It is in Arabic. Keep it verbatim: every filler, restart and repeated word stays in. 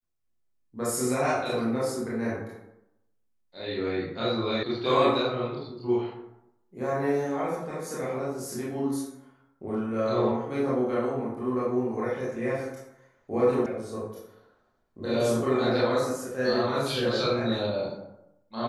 بس زهقت من نفس البرنامج. ايوه ايوه، عايز اغير، كنت تقعد اه، تحلم ان انت تروح. يعني عارف انت نفس الرحلات الثري بولز وال- اه. ومحمية ابو جالوم والبلو لاجون ورحلة اليخت ووادي الريان بالظبط. بنفس أم، كل انا حاجة، نفس كمان السفاري ما بنفس عملتش مثلا، الرحلات. ما